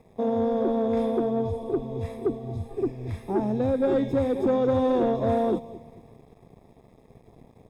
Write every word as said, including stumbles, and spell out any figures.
اهل بیت تو رو